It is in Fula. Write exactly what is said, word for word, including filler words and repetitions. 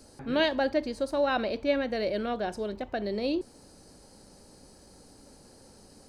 noyaɓal tati so sowama e temedere e nogas wona capanɗe nayyi